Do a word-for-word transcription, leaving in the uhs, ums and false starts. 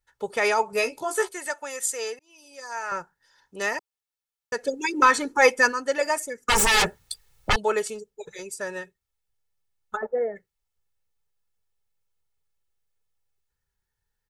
Porque aí alguém com certeza ia conhecer ele e ia, né? Ia ter uma imagem para entrar na delegacia, fazer um boletim de ocorrência, né? Mas é.